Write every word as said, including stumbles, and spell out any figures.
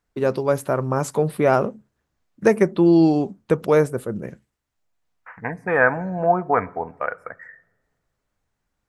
ya tú vas a estar más confiado de que tú te puedes defender. Eh, Sí, es un muy buen punto ese.